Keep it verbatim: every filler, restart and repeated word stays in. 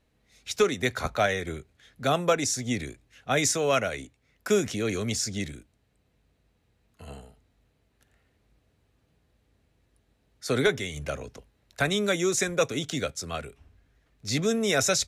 一人で抱える、頑張りすぎる、愛想笑い、空気を読みすぎる。うん。それが原因だろうと。他人が優先だと息が詰まる。自分に優し